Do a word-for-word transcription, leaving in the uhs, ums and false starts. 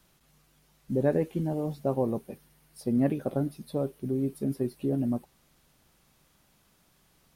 Berarekin ados dago Lopez, zeinari garrantzitsuak iruditzen zaizkion emakumeak.